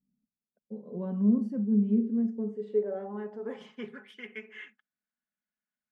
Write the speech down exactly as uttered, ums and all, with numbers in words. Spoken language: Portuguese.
O o anúncio é bonito, mas quando você chega lá não é tudo aquilo que